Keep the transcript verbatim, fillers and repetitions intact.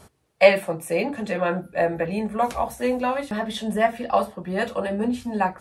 elf von zehn. Könnt ihr in meinem ähm, Berlin-Vlog auch sehen, glaube ich. Da habe ich schon sehr viel ausprobiert und in München lag